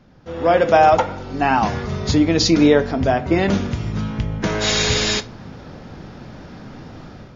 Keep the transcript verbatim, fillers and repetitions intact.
Right about now. So you're going to see the air come back in.